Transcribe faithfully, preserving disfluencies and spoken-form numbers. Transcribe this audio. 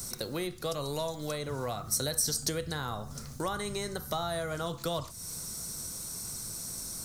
that we've got a long way to run. So let's just do it now. Running in the fire and oh god.